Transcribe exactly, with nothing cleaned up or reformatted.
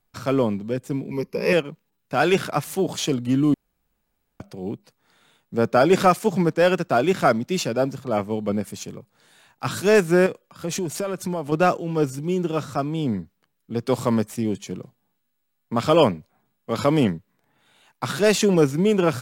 חלון, בעצם הוא מתאר תהליך הפוך של גילוי התרות, והתהליך ההפוך מתאר את התהליך האמיתי שאדם צריך לעבור בנפש שלו. אחרי זה, אחרי שהוא עושה על עצמו עבודה, הוא מזמין רחמים לתוך המציאות שלו. מחלון, רחמים. אחרי שהוא מזמין רחמים,